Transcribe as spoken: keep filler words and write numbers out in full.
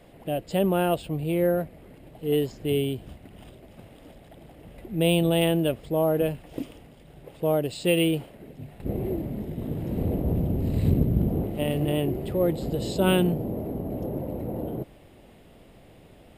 About ten miles from here is the mainland of Florida, Florida City. And then towards the sun